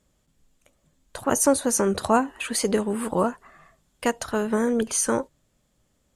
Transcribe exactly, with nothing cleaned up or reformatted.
trois cent soixante-trois chaussée de Rouvroy, quatre-vingt mille cent